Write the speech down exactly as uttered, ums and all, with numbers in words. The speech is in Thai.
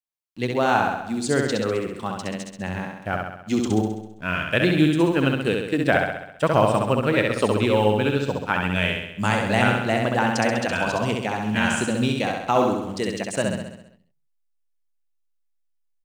เรียกว่า user generated content นะฮะครับ YouTube อ่าแต่นี่ YouTube เนี่ยมันเกิดขึ้นจากเจ้าของสองคนเขาอยากจะส่งวิดีโอไม่รู้จะส่งผ่านยังไงไม่แรงแรงบันดาลใจมาจากของสองเหตุการณ์นี้นะสึนามิกับเต้าหลุดของเจเน็ตแจ็คสัน